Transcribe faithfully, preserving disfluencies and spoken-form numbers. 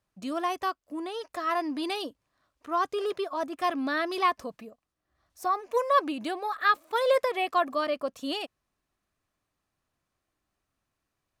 ड्योलाई त कुनै कारणबिनै प्रतिलिपि अधिकार मामिला थोपियो। सम्पूर्ण भिडियो म आफैले त रेकर्ड गरेको थिएँ।